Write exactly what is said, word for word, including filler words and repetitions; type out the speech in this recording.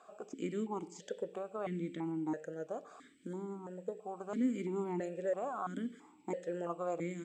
എരിവ് കുറച്ചിട്ട് കുട്ടികൾക്ക് വേണ്ടിയിട്ടാണ് ഉണ്ടാക്കുന്നത്. നമുക്ക് കൂടുതൽ എരിവ് വേണമെങ്കിൽ ഒരു ആറ് വറ്റൽമുളക് വരെ